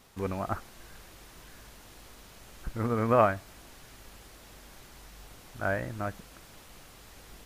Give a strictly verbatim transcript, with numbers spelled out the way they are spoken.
luôn đúng không ạ? Đúng rồi, đúng rồi. Đấy, nó